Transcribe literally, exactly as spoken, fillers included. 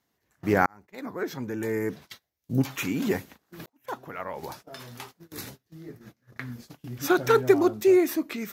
bianche, ma quelle sono delle bottiglie. Cos'è quella roba? Sono tante bottiglie su chi